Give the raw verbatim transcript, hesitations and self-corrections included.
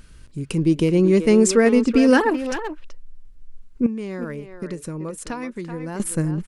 You can be getting your things ready to be left. Mary, it is almost time for your lesson.